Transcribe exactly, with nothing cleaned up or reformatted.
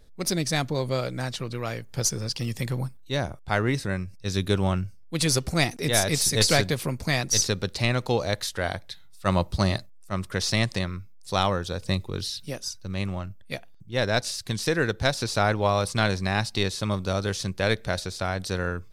What's an example of a natural derived pesticide? Can you think of one? Yeah, pyrethrin is a good one. Which is a plant. It's, yeah, it's, it's extracted it's a, from plants. It's a botanical extract from a plant, from chrysanthemum flowers, I think was yes. the main one. Yeah. Yeah, that's considered a pesticide while it's not as nasty as some of the other synthetic pesticides that are